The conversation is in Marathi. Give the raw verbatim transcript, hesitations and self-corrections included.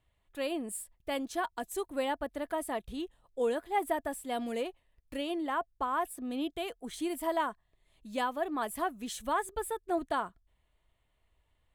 ट्रेन्स त्यांच्या अचूक वेळापत्रकासाठी ओळखल्या जात असल्यामुळे ट्रेनला पाच मिनिटे उशीर झाला यावर माझा विश्वास बसत नव्हता.